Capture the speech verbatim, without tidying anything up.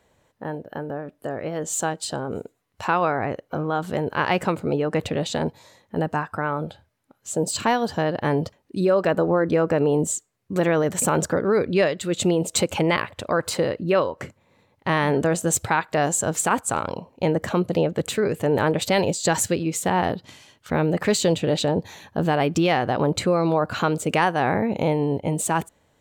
And and there there is such um, power, I, I love. And I come from a yoga tradition and a background since childhood. And yoga, the word yoga means literally the Sanskrit root, yuj, which means to connect or to yoke. And there's this practice of satsang in the company of the truth. And the understanding is just what you said from the Christian tradition of that idea that when two or more come together in, in satsang,